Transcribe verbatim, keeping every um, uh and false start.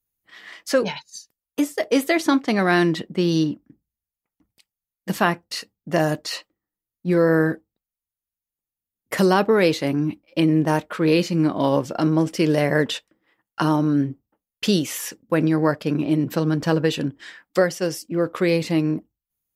So yes. is there, is there something around the the fact that you're collaborating in that creating of a multi-layered um, piece when you're working in film and television versus you're creating